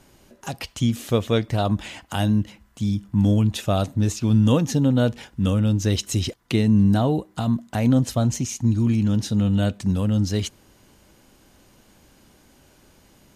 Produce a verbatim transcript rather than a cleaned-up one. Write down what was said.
aktiv verfolgt haben, an die Mondfahrtmission neunzehnhundertneunundsechzig. Genau am einundzwanzigsten Juli neunzehnhundertneunundsechzig